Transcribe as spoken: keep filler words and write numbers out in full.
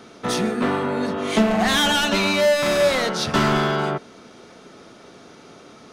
Truth out on the edge.